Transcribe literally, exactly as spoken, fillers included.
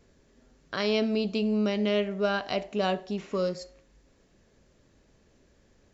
I am meeting Manerva at Clarke Quay first.